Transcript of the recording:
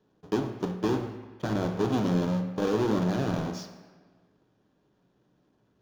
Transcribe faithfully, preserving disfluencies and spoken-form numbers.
big, the big kind of boogeyman that everyone has